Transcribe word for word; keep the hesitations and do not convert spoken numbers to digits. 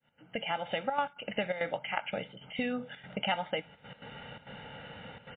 the cattle say rock. If the variable cat choice is two, the cattle say